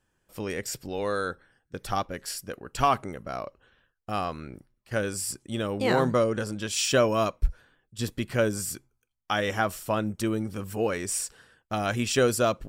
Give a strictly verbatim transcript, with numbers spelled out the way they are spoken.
fully explore the topics that we're talking about. Um, because, you know, yeah. Warmbo doesn't just show up just because I have fun doing the voice. Uh, he shows up